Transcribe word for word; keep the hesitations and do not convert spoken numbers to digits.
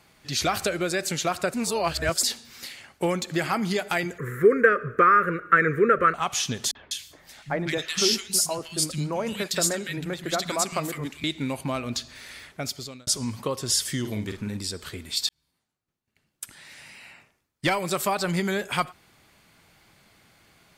Die Schlachterübersetzung, Schlachter so Herbst. Und wir haben hier einen wunderbaren, einen wunderbaren Abschnitt. Einen der schönsten aus dem Neuen Testament. Und ich möchte ganz am Anfang mit uns beten nochmal und ganz besonders um Gottes Führung bitten in dieser Predigt. Ja, unser Vater im Himmel, hab